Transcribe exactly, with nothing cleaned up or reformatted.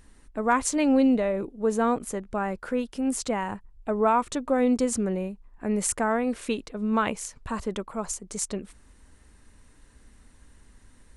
A rattling window was answered by a creaking stair, a rafter groaned dismally, and the scurrying feet of mice pattered across a distant